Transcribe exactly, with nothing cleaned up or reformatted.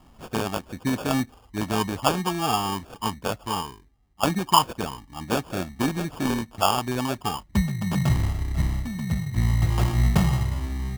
Failed execution, you go behind the walls of death row. I'm your Top Gun, and this is B B C Caribbean Report.